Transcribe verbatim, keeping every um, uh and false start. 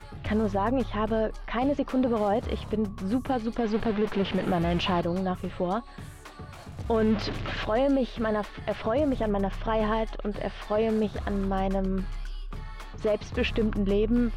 Ich kann nur sagen, ich habe keine Sekunde bereut. Ich bin super, super, super glücklich mit meiner Entscheidung nach wie vor. Und freue mich meiner, erfreue mich an meiner Freiheit und erfreue mich an meinem selbstbestimmten Leben,